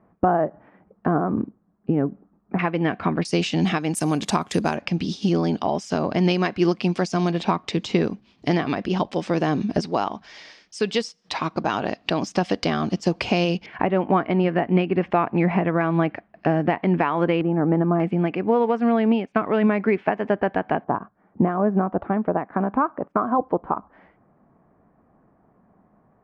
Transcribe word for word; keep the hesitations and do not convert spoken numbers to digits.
But, um, you know, having that conversation and having someone to talk to about it can be healing also. And they might be looking for someone to talk to too. And that might be helpful for them as well. So just talk about it. Don't stuff it down. It's okay. I don't want any of that negative thought in your head around like uh, that invalidating or minimizing, like, well, it wasn't really me. It's not really my grief. Da, da, da, da, da, da, da. Now is not the time for that kind of talk. It's not helpful talk.